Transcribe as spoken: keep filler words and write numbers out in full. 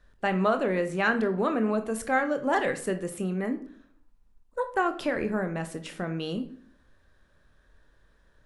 "Thy mother is yonder woman with the scarlet letter," said the seaman. "Wilt thou carry her a message from me?"